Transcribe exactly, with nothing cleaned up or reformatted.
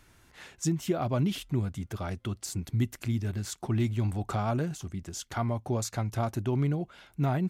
Sind hier aber nicht nur die drei Dutzend Mitglieder des Collegium Vocale sowie des Kammerchors Cantate Domino, nein,